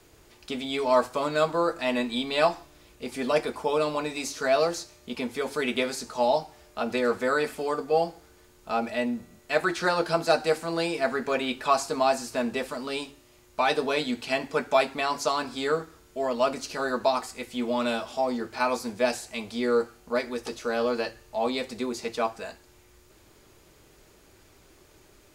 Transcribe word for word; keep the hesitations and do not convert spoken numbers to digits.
giving you our phone number and an email. If you'd like a quote on one of these trailers, you can feel free to give us a call. Um, they are very affordable, um, and every trailer comes out differently. Everybody customizes them differently. By the way, you can put bike mounts on here or a luggage carrier box if you want to haul your paddles and vests and gear right with the trailer. That all you have to do is hitch up then.